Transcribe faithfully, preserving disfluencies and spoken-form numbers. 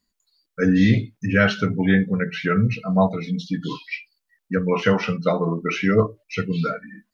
Allí ja establien connexions amb altres instituts i amb la seu central d'educació secundària.